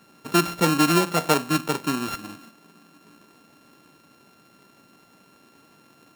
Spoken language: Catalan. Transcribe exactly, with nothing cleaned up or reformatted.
Tot tendiria cap al bipartidisme.